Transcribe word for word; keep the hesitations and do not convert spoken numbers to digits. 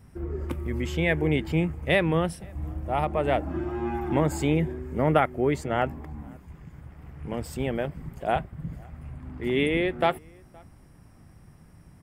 E o bichinho é bonitinho, é mansa, tá, rapaziada? Mansinha, não dá coice, nada. Mansinha mesmo, tá? E tá...